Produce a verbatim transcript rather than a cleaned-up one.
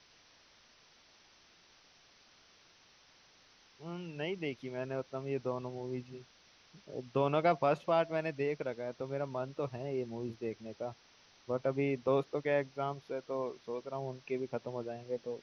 हम्म, नहीं देखी मैंने उतना ये दोनों मूवीज। दोनों का फर्स्ट पार्ट मैंने देख रखा है, तो मेरा मन तो है ये मूवीज देखने का। बट अभी दोस्तों के एग्जाम्स है तो सोच रहा हूँ उनके भी खत्म हो जाएंगे तो